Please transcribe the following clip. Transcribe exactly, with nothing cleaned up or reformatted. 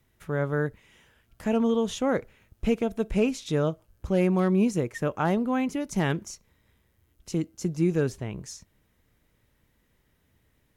forever. Cut them a little short. Pick up the pace, Jill. Play more music. So I'm going to attempt to, to do those things.